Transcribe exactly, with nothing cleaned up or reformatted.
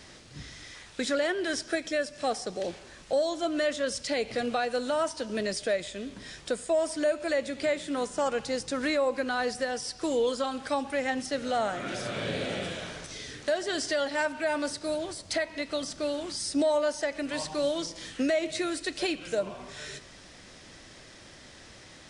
We shall end as quickly as possible all the measures taken by the last administration to force local education authorities to reorganise their schools on comprehensive lines. Those who still have grammar schools, technical schools, smaller secondary schools may choose to keep them.